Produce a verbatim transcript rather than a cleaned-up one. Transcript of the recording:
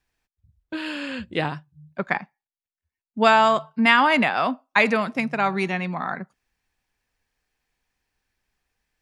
Yeah. Okay. Well, now I know. I don't think that I'll read any more articles.